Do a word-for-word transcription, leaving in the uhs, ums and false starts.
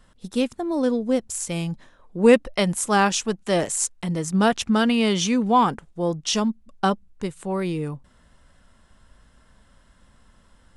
He gave them a little whip, saying, "Whip and slash with this, and as much money as you want will jump up before you."